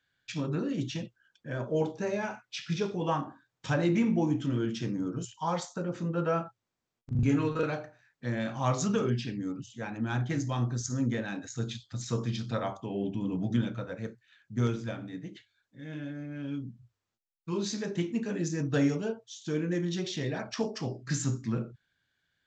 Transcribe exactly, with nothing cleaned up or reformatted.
çalışmadığı için e, ortaya çıkacak olan talebin boyutunu ölçemiyoruz. Arz tarafında da genel olarak e, arzı da ölçemiyoruz. Yani Merkez Bankası'nın genelde satıcı, satıcı tarafta olduğunu bugüne kadar hep gözlemledik. E, dolayısıyla teknik analize dayalı söylenebilecek şeyler çok çok kısıtlı.